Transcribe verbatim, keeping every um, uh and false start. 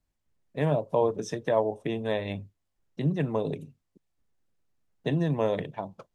Nếu mà tôi tôi sẽ cho bộ phim này chín trên mười. Chín trên mười thật.